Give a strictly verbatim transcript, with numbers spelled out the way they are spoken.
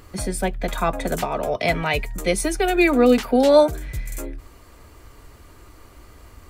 This is like the top to the bottle, and like this is gonna be really cool.